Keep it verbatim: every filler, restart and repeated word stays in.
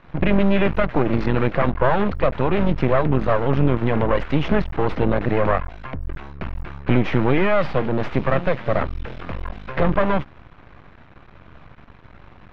Применили такой резиновый компаунд, который не терял бы заложенную в нем эластичность после нагрева. Ключевые особенности протектора. Компоновка